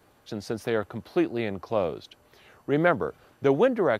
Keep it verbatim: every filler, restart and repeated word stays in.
since they are completely enclosed. Remember, the wind direction